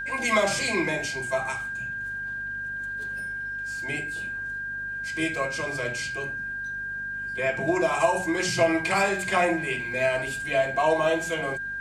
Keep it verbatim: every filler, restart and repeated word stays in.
die Maschinenmenschen verachte. Das Mädchen steht dort schon seit Stunden. Der Bruderhaufen ist schon kalt, kein Leben mehr, nicht wie ein Baum einzeln und